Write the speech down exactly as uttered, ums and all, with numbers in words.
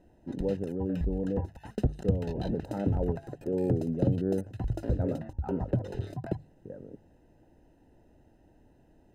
wasn't really doing it. So at the time, I was still younger. Like I'm not, I'm not that old.